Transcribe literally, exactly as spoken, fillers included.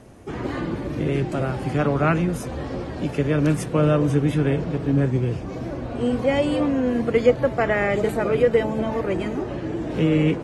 eh, para fijar horarios y que realmente se pueda dar un servicio de, de primer nivel. ¿Y ya hay un proyecto para el desarrollo de un nuevo relleno? Eh,